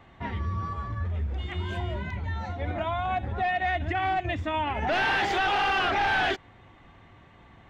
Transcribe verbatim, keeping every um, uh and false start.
इमरान तेरे जान निशान।